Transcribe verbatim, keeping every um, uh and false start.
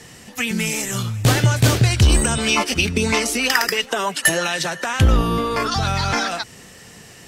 Primeiro, vai mostrar o peitinho pra mim, empina esse rabetão, ela já tá louca.